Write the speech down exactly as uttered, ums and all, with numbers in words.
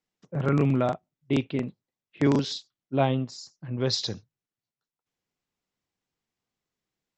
Yarralumla, Deakin, Hughes, Lines and Weston.